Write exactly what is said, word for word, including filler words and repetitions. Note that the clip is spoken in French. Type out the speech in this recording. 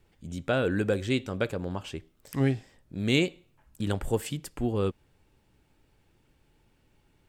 Il dit pas le bac G est un bac à bon marché. Oui. Mais il en profite pour euh,